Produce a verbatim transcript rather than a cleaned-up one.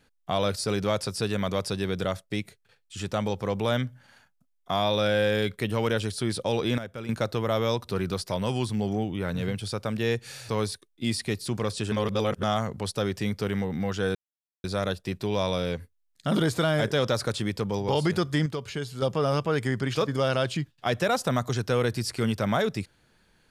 ale chceli dvadsaťsedem a dvadsaťdeväť draft pick, čiže tam bol problém. Ale keď hovoria, že chcú ísť all in, aj Pelinka to vravel, ktorý dostal novú zmluvu, ja neviem, čo sa tam deje. To ísť, keď chcú proste, že Norberna postaví tým, ktorý môže zahrať titul, ale na druhej strane, aj to je otázka, či by to bol vlastne. Bol by to tým top šesť na západe, keby prišli to, tí dva hráči? Aj teraz tam akože teoreticky oni tam majú tých